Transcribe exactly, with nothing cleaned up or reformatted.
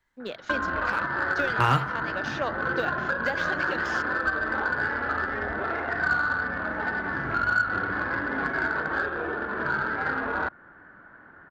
免费听他，就是你在他那个售、啊、对，你在他那个